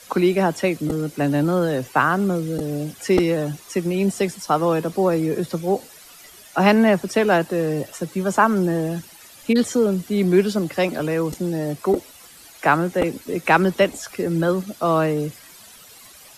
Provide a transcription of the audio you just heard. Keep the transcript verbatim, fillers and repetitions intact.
kollega har talt med blandt andet øh, faren med, øh, til, øh, til den ene seksogtredive-årige, der bor i Østerbro. Og han øh, fortæller, at øh, altså, de var sammen øh, hele tiden. De mødtes omkring at lave sådan øh, god gammeldag, gammeldansk mad. Og, øh,